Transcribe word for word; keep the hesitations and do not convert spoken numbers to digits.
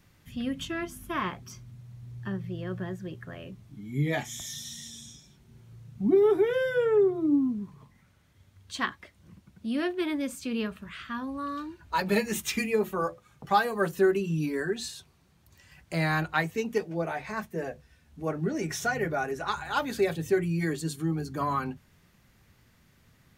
future set of V O Buzz Weekly. Yes! Woohoo! Chuck, you have been in this studio for how long? I've been in the studio for probably over thirty years. And I think that what I have to, what I'm really excited about is, I, obviously after thirty years, this room has gone